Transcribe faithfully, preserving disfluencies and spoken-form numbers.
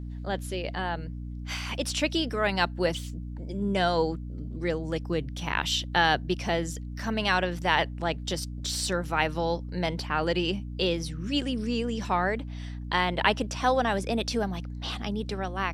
let's see. Um, it's tricky growing up with no real liquid cash uh, because coming out of that like just survival mentality is really, really hard. And I could tell when I was in it too, I'm like, man, I need to relax.